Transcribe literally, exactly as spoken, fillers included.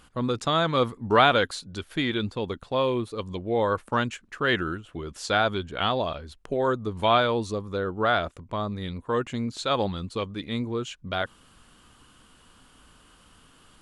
From the time of Braddock's defeat until the close of the war, French traders, with savage allies, poured the vials of their wrath upon the encroaching settlements of the English back